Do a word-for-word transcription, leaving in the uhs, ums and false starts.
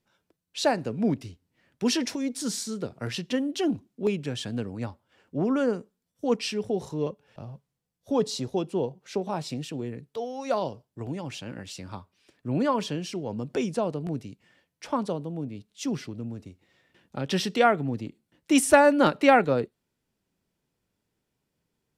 善的目的，不是出于自私的，而是真正为着神的荣耀。无论或吃或喝，呃，或起或坐，说话行事为人，都要荣耀神而行哈。荣耀神是我们被造的目的，创造的目的，救赎的目的，啊、呃，这是第二个目的。第三呢，第二个